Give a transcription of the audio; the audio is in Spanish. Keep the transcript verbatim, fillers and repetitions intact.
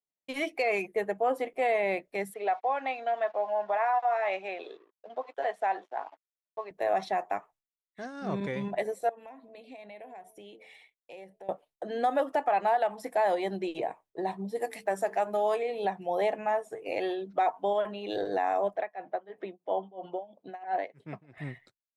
Y es que, que te puedo decir que, que si la ponen no me pongo brava, es el, un poquito de salsa, un poquito de bachata. Ah, ok. Mm, esos son más mis géneros así. Esto. No me gusta para nada la música de hoy en día. Las músicas que están sacando hoy, las modernas, el Bad Bunny, la otra cantando el ping pong, bombón, nada de eso.